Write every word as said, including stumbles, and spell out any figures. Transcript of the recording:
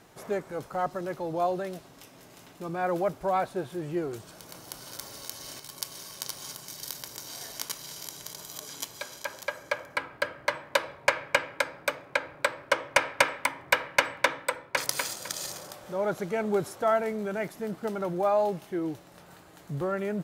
Stick of copper nickel welding, no matter what process is used. Notice again, we're starting the next increment of weld to burn in